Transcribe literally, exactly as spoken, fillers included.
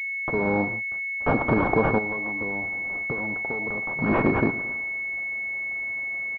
to všetky zkosol vody do porządku obrad dzisiejszej.